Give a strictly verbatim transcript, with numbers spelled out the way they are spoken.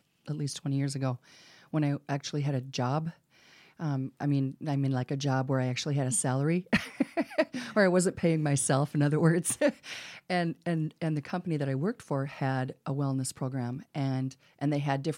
at least twenty years ago when I actually had a job. Um, I mean, I mean like a job where I actually had a salary or I wasn't paying myself, in other words. and, and, and the company that I worked for had a wellness program, and, and they had different